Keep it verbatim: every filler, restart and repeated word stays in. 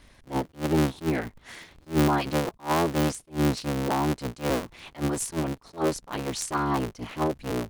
that even here, you might do all these things you long to do, and with someone close by your side to help you